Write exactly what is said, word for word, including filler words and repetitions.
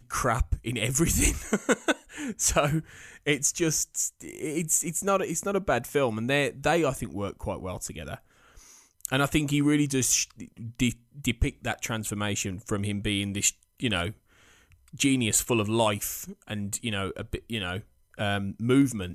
crap in everything. So it's just it's it's not it's not a bad film, and they they I think work quite well together. And I think he really does de- depict that transformation from him being this, you know, genius full of life and, you know, a bit, you know, um, movement,